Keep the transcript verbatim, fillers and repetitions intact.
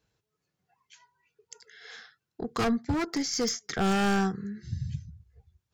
у компота сестра